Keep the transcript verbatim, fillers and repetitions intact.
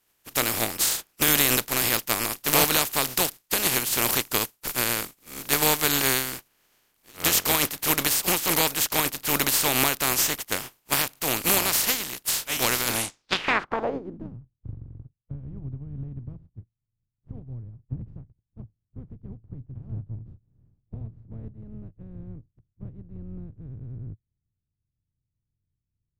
utan det är Hans. Nu är det inne på något helt annat. Det var väl i alla fall dottern i huset de skickade upp. Det var väl du ska inte tro det blir, hon som gav du ska inte tro det blir sommar ett ansikte. Vad hette hon? Mona Seilitz var det väl? Nej. Jo, det var ju Lady Buster. Så var det, exakt. Ja, då fick jag ihop skiten här. Hans, vad är din, eh, vad är din, eh,